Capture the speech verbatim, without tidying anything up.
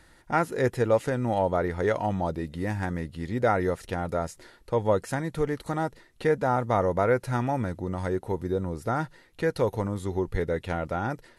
از ائتلاف نوآوری‌های آمادگی همه‌گیری دریافت کرده است تا واکسنی تولید کند که در برابر تمام گونه‌های کووید نوزده که تاکنون ظهور پیدا کردند